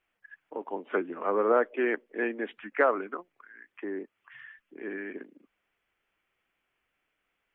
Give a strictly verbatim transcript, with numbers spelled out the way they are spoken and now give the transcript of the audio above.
o concello. A verdad que é inexplicable, ¿no? Que eh,